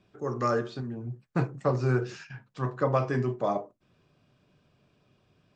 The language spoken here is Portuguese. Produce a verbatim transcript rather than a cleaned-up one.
acordar aí para você me fazer, para ficar batendo papo.